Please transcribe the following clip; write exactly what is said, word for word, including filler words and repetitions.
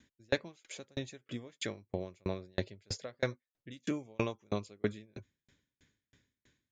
Z jakąż przeto niecierpliwością, połączoną z niejakim przestrachem, liczył wolno płynące godziny.